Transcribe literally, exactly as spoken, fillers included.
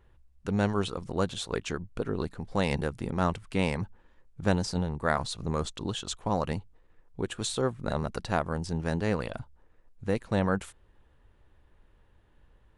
The members of the legislature bitterly complained of the amount of game, venison and grouse of the most delicious quality, which was served them at the taverns in Vandalia. They clamored